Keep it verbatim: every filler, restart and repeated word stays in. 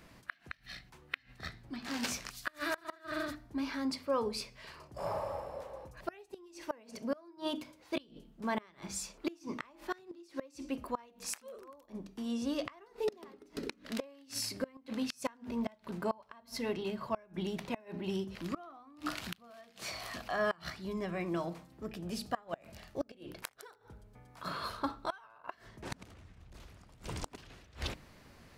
My hands. Ah, my hands froze. First thing is first, we'll need three bananas. Listen, I find this recipe quite simple and easy. I don't think that there is going to be something that could go absolutely horribly, terribly wrong, but uh, you never know. Look at this power. Look at it. Huh.